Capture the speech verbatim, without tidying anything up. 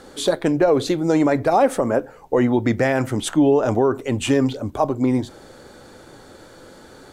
second dose, even though you might die from it, or you will be banned from school and work and gyms and public meetings.